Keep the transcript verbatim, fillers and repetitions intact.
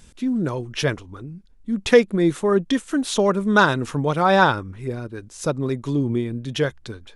"Do you know, gentlemen, you take me for a different sort of man from what I am," he added, suddenly gloomy and dejected.